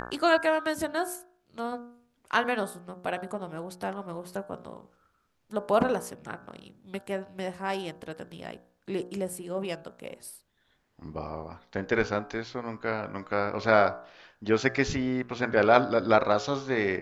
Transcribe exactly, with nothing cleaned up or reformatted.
Y con el que me mencionas, no, al menos, ¿no? Para mí cuando me gusta algo, me gusta cuando lo puedo relacionar, ¿no? Y me, qued- me deja ahí entretenida y, le- y le sigo viendo qué es. Va, va, va. Está interesante eso, nunca, nunca, o sea, yo sé que sí, pues en realidad la- la- las razas de,